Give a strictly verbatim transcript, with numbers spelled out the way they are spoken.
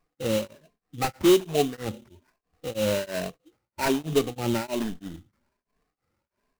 é, naquele momento, é, ainda numa análise